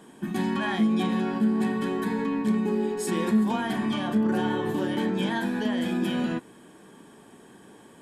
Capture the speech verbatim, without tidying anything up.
Сегодня правы не